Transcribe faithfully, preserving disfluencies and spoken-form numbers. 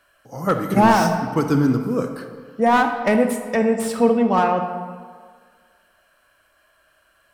Are, because yeah. you put them in the book. Yeah, and it's and it's totally wild.